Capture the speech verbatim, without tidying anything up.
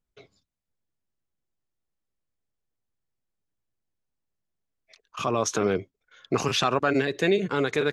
خلاص تمام. نخش على الربع النهائي التاني. انا كده